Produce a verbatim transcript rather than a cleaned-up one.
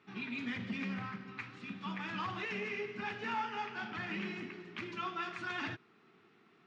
Y ni me quiera, si tú me lo diste, yo no te pedí y no me sé.